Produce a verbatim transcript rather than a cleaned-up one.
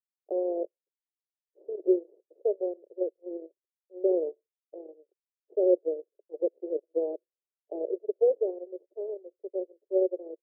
uh, she is someone that we know and celebrate for what she has brought uh, into the program. And this time is two thousand twelve, and I